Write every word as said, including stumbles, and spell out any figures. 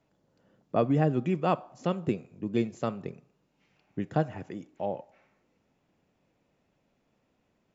but we have to give up something to gain something. We can't have it all.